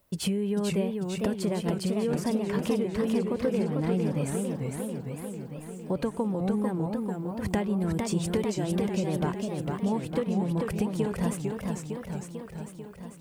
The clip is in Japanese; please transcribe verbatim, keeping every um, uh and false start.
重要でどちらが重要さに欠けるということではないのです。男も女も二人のうち一人がいなければもう一人も目的を達成